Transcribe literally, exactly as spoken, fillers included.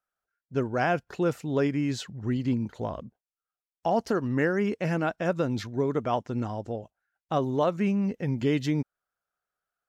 The Radcliffe Ladies Reading Club. Author Mary Anna Evans wrote about the novel, a loving, engaging